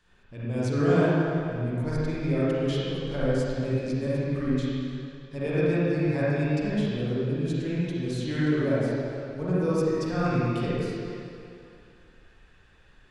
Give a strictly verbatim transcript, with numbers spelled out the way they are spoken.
And Mazarin, in requesting the Archbishop of Paris to make his nephew preach, had evidently had the intention of administering to Monsieur de Retz one of those Italian kicks.